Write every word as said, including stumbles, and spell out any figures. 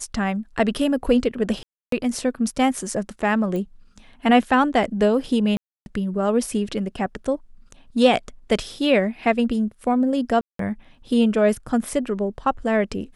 this time, I became acquainted with the history and circumstances of the family, and I found that though he may not have been well received in the capital, yet that here, having been formerly governor, he enjoys considerable popularity